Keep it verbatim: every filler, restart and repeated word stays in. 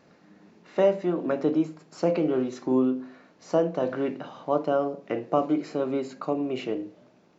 Fairfield Methodist Secondary School Santa Grand Hotel and Public Service Commission